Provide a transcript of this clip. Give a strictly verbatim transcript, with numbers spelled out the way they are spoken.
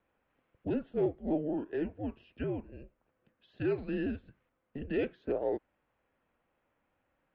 Whistleblower Edward Snowden still lives in exile.